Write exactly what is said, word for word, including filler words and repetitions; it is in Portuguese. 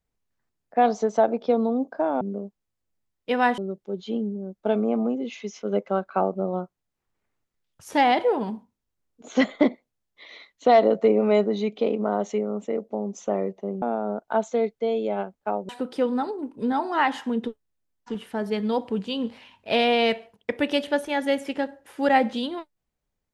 Cara, você sabe que eu nunca Eu acho. do pudim? Pra mim é muito difícil fazer aquela calda lá. Sério? Sério, eu tenho medo de queimar, assim, eu não sei o ponto certo ainda. Ah, acertei a calda. Acho que o que eu não, não acho muito fácil de fazer no pudim é, é porque, tipo assim, às vezes fica furadinho